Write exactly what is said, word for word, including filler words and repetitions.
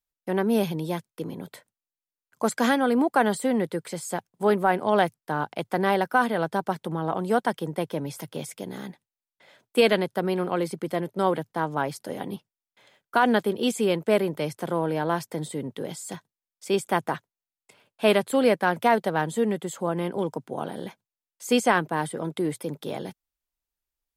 jona mieheni jätti minut. Koska hän oli mukana synnytyksessä, voin vain olettaa, että näillä kahdella tapahtumalla on jotakin tekemistä keskenään. Tiedän, että minun olisi pitänyt noudattaa vaistojani. Kannatin isien perinteistä roolia lasten syntyessä. Siis tätä. Heidät suljetaan käytävään synnytyshuoneen ulkopuolelle. Sisäänpääsy on tyystin kielletty.